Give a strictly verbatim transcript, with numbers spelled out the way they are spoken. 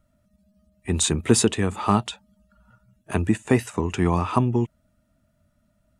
in simplicity of heart, and be faithful to your humble